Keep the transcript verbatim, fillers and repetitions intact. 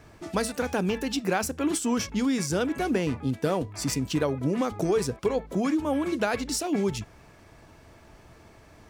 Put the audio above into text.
Mas o tratamento é de graça pelo SUS e o exame também. Então, se sentir alguma coisa, procure uma unidade de saúde.